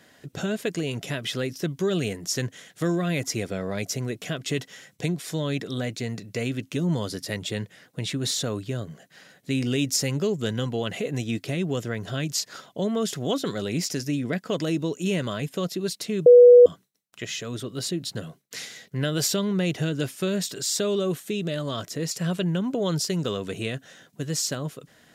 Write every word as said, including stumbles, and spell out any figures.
It perfectly encapsulates the brilliance and variety of her writing that captured Pink Floyd legend David Gilmour's attention when she was so young. The lead single, the number one hit in the U K, Wuthering Heights, almost wasn't released as the record label E M I thought it was too just shows what the suits know. Now, the song made her the first solo female artist to have a number one single over here with herself.